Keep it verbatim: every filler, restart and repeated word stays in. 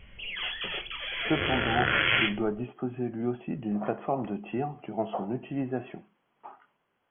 Cependant, il doit disposer lui aussi d'une plateforme de tir durant son utilisation.